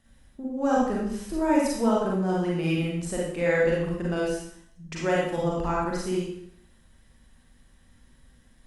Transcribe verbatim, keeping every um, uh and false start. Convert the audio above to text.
"Welcome, thrice welcome, lovely maiden," said Garabin with the most dreadful hypocrisy.